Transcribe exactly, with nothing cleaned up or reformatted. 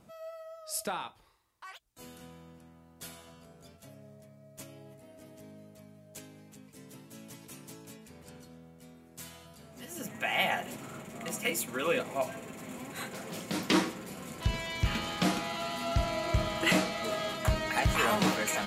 Stop. This is bad. This tastes really awful. Actually, that was the first time.